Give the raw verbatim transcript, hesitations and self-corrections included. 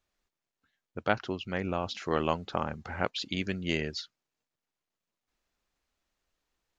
The battles may last for a long time, perhaps even years.